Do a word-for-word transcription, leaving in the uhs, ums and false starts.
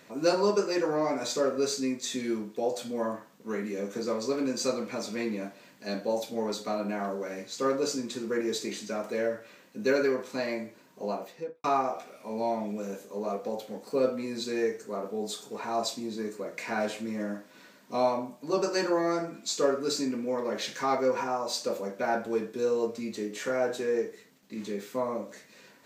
And then a little bit later on, I started listening to Baltimore radio because I was living in southern Pennsylvania, and Baltimore was about an hour away. Started listening to the radio stations out there, and there they were playing a lot of hip-hop, along with a lot of Baltimore club music, a lot of old-school house music, like Kashmir. Um, a little bit later on, started listening to more like Chicago house, stuff like Bad Boy Bill, D J Tragic, D J Funk.